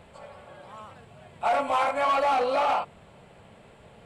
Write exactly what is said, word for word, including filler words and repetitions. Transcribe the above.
अरे मारने वाला अल्लाह,